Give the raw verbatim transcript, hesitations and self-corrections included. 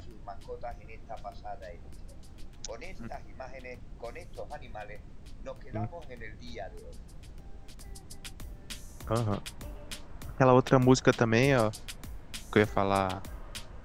sus mascotas en esta pasada edición. Con estas imágenes, con estos animales, nos quedamos en el día de hoy. Uhum. Aquela outra música também, ó, que eu ia falar